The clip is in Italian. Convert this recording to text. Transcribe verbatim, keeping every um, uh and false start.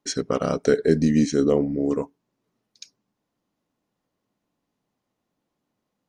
separate e divise da un muro.